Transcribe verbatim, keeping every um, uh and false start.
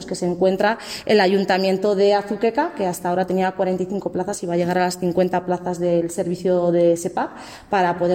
que se encuentra el Ayuntamiento de Azuqueca, que hasta ahora tenía cuarenta y cinco plazas y va a llegar a las cincuenta plazas del servicio de SEPAP para poder